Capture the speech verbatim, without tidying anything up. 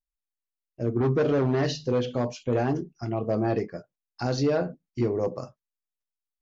El grup es reuneix tres cops per any a Nord-amèrica, Àsia i Europa.